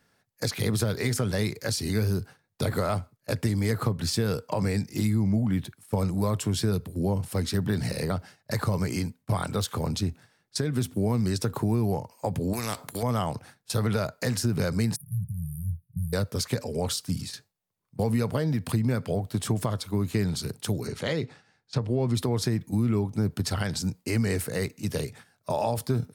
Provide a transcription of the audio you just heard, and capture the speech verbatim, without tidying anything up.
at skabe sig et ekstra lag af sikkerhed, der gør, at det er mere kompliceret, om end ikke umuligt for en uautoriseret bruger, for eksempel en hacker, at komme ind på andres konti. Selv hvis brugeren mister kodeord og brugernavn, så vil der altid være mindst der skal overstiges. Hvor vi oprindeligt primært brugte tofaktorgodkendelse to F A, så bruger vi stort set udelukkende betegnelsen M F A i dag, og ofte